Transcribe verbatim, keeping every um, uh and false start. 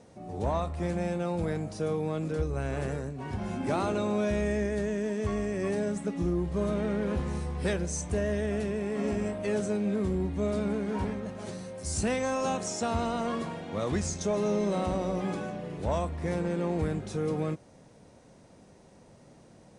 Walking in a winter wonderland, gone away is the bluebird, here to stay is a new bird. Sing a love song while we stroll along, walking in a winter wonderland.